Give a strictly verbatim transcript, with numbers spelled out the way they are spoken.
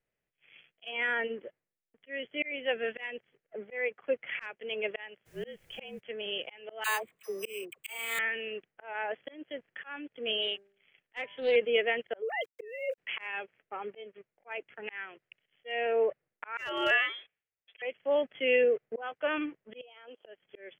And through a series of events, very quick happening events, this came to me in the last week. And uh, since it's come to me, actually the events have um, been quite pronounced. So I'm grateful to welcome the ancestors